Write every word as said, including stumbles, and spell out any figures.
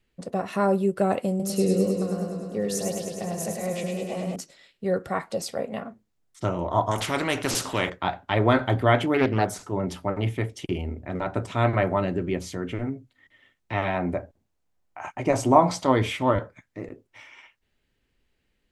about how you got into um, your psych uh, psychiatry and your practice right now. So I'll, I'll try to make this quick. I, I went, I graduated med school in twenty fifteen, and at the time I wanted to be a surgeon. And I guess long story short, it,